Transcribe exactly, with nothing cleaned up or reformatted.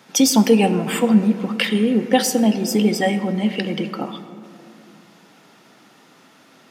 Ces outils sont également fournis pour créer ou personnaliser les aéronefs et les décors.